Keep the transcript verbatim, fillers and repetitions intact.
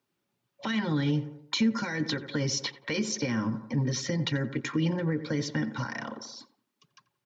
Finally, two cards are placed face down in the center between the replacement piles.